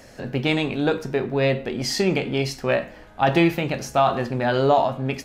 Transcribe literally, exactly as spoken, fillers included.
At the beginning, it looked a bit weird, but you soon get used to it. I do think at the start there's going to be a lot of mixed